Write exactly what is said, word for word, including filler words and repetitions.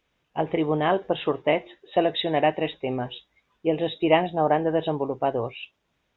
El tribunal, per sorteig, seleccionarà tres temes, i els aspirants n'hauran de desenvolupar dos.